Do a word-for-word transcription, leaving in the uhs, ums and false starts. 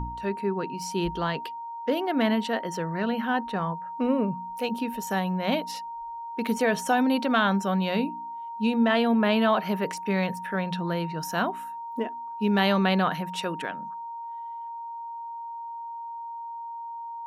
Tuku, what you said, like, being a manager is a really hard job. Mm, thank you for saying that. Because there are so many demands on you. You may or may not have experienced parental leave yourself. Yeah. You may or may not have children.